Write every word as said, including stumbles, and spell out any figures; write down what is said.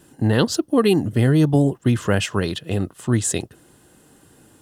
now supporting variable refresh rate and FreeSync.